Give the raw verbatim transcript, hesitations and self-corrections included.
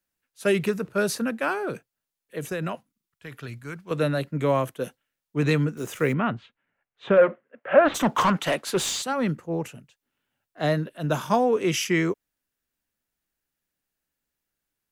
So you give the person a go. If they're not particularly good, well, then they can go after within the three months. So personal contacts are so important. And, and the whole issue